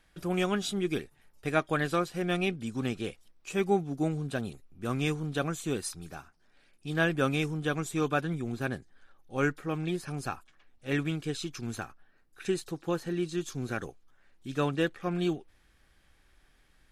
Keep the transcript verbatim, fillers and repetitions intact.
대통령은 십육일 백악관에서 세 명의 미군에게 최고 무공훈장인 명예훈장을 수여했습니다. 이날 명예훈장을 수여받은 용사는 얼 플럼리 상사, 엘윈 캐시 중사, 크리스토퍼 셀리즈 중사로 이 가운데 플럼리